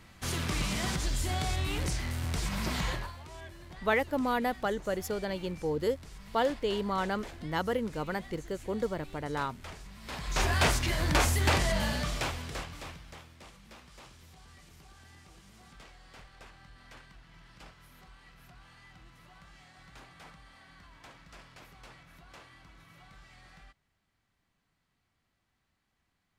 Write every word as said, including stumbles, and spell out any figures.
வழக்கமான பல் பரிசோதனையின் போது பல் தேய்மானம் நபரின் கவனத்திற்கு கொண்டு வரப்படலாம்.